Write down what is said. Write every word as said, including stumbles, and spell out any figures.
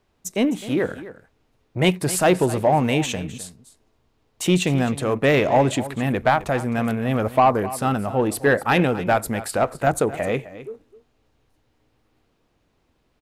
It's in here. Make disciples of all nations, teaching them to obey all that you've commanded, baptizing them in the name of the Father, the Son, and the Holy Spirit. I know that that's mixed up, but that's okay.